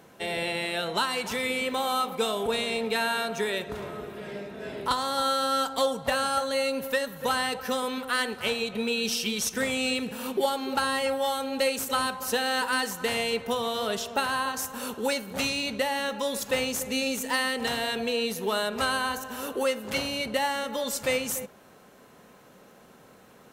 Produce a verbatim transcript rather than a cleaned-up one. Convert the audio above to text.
I dream of going and dream. Ah, oh darling, fifth flag come and aid me, she screamed. One by one they slapped her as they pushed past. With the devil's face these enemies were masked. With the devil's face